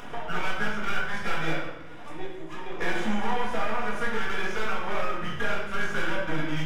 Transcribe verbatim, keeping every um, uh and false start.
Le matin, c'est de la crise cardiaque. Et souvent, ça arrange à ce que les médecins envoient à l'hôpital très célèbre de